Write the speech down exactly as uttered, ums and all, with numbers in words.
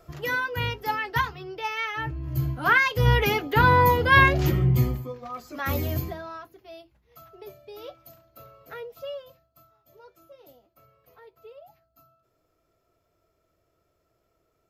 Your grades are going down. I could have done that. My new philosophy. Miss B, I'm T. Look, C. A D.